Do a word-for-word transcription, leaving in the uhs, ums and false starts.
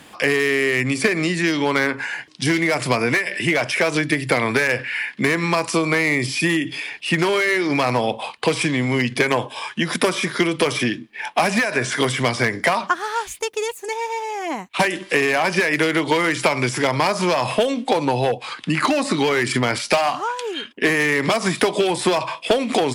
えー、にせんにじゅうごねんじゅうにがつまでね日が近づいてきたので、年末年始日の絵馬の年に向いての行く年来る年、アジアで過ごしませんか？あー、素敵ですね。はい、えー、アジアいろいろご用意したんですが、まずは香港の方にコースご用意しました。はい、えー、まずいちコースは香港